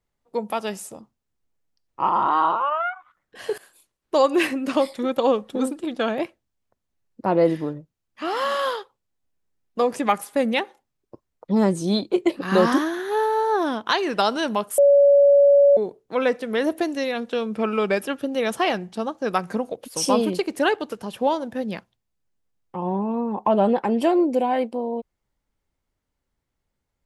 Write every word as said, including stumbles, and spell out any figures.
조금 빠져있어. 아, 너는, 너 누, 너 무슨 팀 좋아해? 나 레드불. 너 혹시 막스 팬이야? 당연하지. 너도? 아, 아니, 나는 막, 원래 좀 맨세 팬들이랑 좀 별로 레즐 팬들이랑 사이 안 좋잖아? 근데 난 그런 거 없어. 난 그치. 솔직히 드라이버들 다 좋아하는 편이야. 아, 아, 나는 안전 드라이버